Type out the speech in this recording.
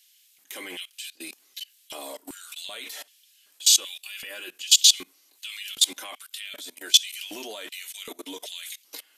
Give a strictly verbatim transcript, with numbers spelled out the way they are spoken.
coming up to the uh, rear light. So I've added just some, dummied up some copper tabs in here so you get a little idea of what it would look like